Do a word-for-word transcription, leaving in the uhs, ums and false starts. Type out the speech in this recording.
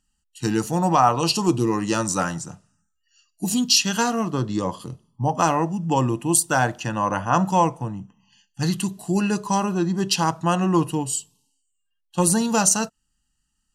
تلفن رو برداشت و به دلورگن زنگ زد. گفت این چه قرار دادی آخه؟ ما قرار بود با لوتوس در کنار هم کار کنیم، ولی تو کل کار رو دادی به چپمن و لوتوس. تازه این وسط